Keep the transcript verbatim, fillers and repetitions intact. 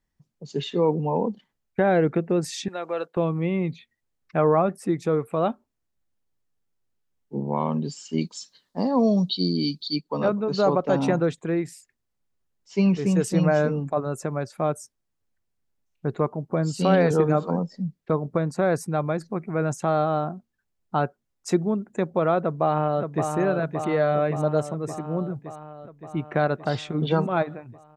Assistiu alguma outra? Cara, o que eu tô assistindo agora atualmente é o Round Six, já ouviu falar? O Round Six. É um que, que quando É a o do- da pessoa Batatinha tá. dois três. Sim, Esse sim, assim, sim, mais, sim. falando assim é mais fácil. Eu tô acompanhando só Sim, eu essa, já ouvi ainda, falar assim. tô acompanhando só essa, ainda mais porque vai lançar a segunda temporada barra terceira, né? Porque é a emenda da segunda. E, cara, tá show Já, demais, né?